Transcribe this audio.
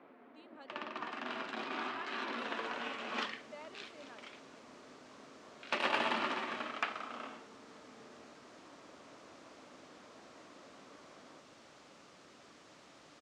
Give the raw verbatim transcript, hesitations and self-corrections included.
तीन हजार तैरे सेना